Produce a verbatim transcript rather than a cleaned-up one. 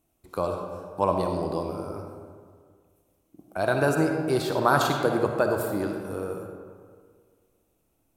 valamilyen módon elrendezni, és a másik pedig a pedofil